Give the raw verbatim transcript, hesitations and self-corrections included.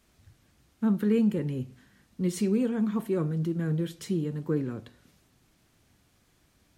Mae'n flin gen i. Nes i wir anghofio mynd i mewn i'r tŷ yn y gwaelod.